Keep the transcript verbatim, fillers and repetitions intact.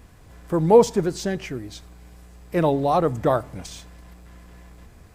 for most of its centuries in a lot of darkness.